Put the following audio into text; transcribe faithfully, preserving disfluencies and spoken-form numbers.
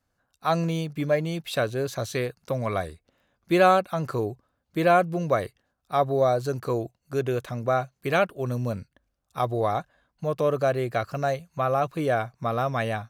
आंनि बिमायनि फिसाजो सासे दङलाय बिराद आंखौ बिराद बुंबाय आब'आ जोंखौ गोदो थांबा बिराद अनोमोन आब'आ मटर गारि गाखोनाय माला फैया माला माया